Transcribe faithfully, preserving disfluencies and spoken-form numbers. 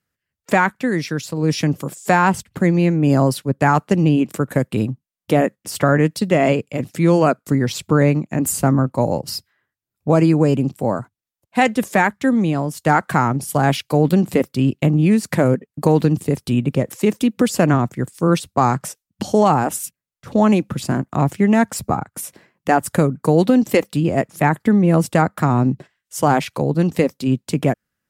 Factor is your solution for fast premium meals without the need for cooking. Get started today and fuel up for your spring and summer goals. What are you waiting for? Head to factormeals.com slash golden50 and use code golden fifty to get fifty percent off your first box plus twenty percent off your next box. That's code golden fifty at factormeals.com slash golden50 to get